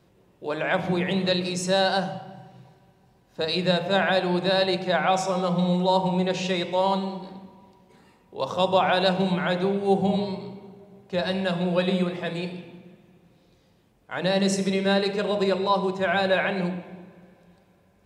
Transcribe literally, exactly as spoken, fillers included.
والعفو عند الإساءة، فإذا فعلوا ذلك عصمهم الله من الشيطان وخضع لهم عدوهم كأنه ولي حميم. عن أنس بن مالك رضي الله تعالى عنه